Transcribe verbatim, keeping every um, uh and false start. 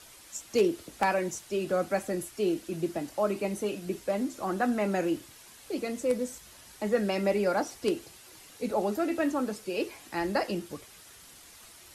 state, current state or present state, it depends. Or you can say it depends on the memory. So you can say this as a memory or a state. It also depends on the state and the input.